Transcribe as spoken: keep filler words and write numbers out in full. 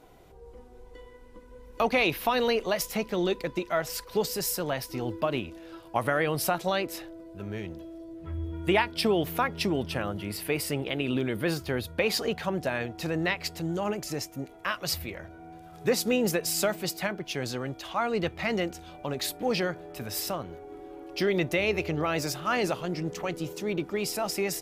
Okay, finally, let's take a look at the Earth's closest celestial buddy, our very own satellite, the Moon. The actual factual challenges facing any lunar visitors basically come down to the next to non-existent atmosphere. This means that surface temperatures are entirely dependent on exposure to the sun. During the day, they can rise as high as one hundred twenty-three degrees Celsius,